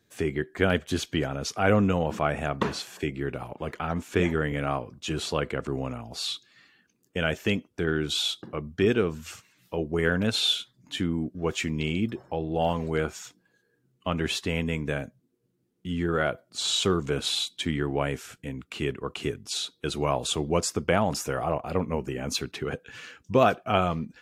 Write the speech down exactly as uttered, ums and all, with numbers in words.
figure. Can I just be honest? I don't know if I have this figured out. Like I'm figuring it out just like everyone else. And I think there's a bit of awareness to what you need, along with understanding that you're at service to your wife and kid or kids as well. So what's the balance there? I don't, I don't know the answer to it, but um,